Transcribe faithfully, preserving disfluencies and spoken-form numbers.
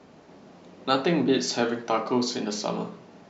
Nothing Beats having Tacos in The Summer